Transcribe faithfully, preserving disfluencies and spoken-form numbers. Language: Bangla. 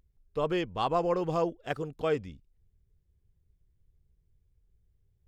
তবে বাবা বড় ভাউ এখন কয়েদি